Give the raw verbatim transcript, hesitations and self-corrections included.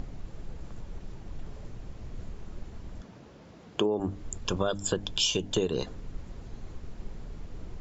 дом двадцать четыре.